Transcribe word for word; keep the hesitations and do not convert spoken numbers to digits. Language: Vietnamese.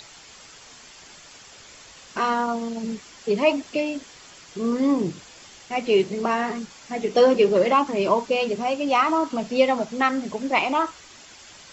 À, chị thấy cái ừm, hai triệu ba, hai triệu tư, hai triệu rưỡi đó thì ok, chị thấy cái giá đó mà chia ra một năm thì cũng rẻ đó.